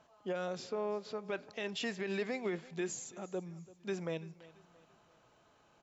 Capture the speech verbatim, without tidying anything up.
Yeah, so so but and she's been living with this other m- this man.